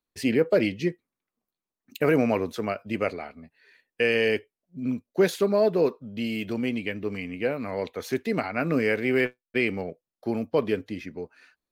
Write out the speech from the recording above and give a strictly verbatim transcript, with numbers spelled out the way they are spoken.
esilio a Parigi e avremo modo insomma di parlarne. Eh, in questo modo di domenica in domenica, una volta a settimana, noi arriveremo con un po' di anticipo